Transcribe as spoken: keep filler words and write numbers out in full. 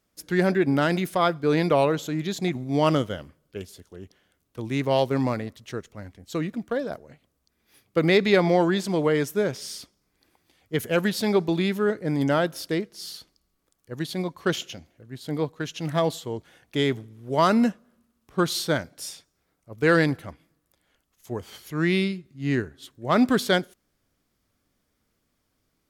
It's three hundred ninety-five billion dollars, so you just need one of them, basically, to leave all their money to church planting. So you can pray that way. But maybe a more reasonable way is this. If every single believer in the United States, every single Christian, every single Christian household gave one percent of their income for three years, one percent